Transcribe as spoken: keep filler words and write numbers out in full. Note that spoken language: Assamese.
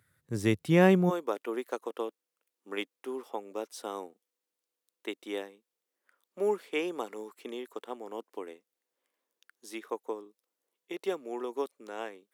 যেতিয়াই মই বাতৰি কাকতত মৃত্যুৰ সংবাদ চাওঁ, তেতিয়াই মোৰ সেই মানুহখিনিৰ কথা মনত পৰে যিসকল এতিয়া মোৰ লগত নাই।